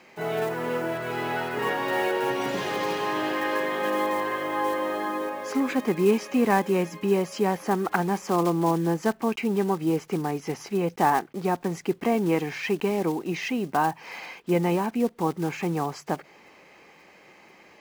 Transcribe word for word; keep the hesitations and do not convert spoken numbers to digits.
Slušate vijesti radija S B S, ja sam Ana Solomon. Započinjemo vijestima iz svijeta. Japanski premijer Shigeru Ishiba je najavio podnošenje ostavke.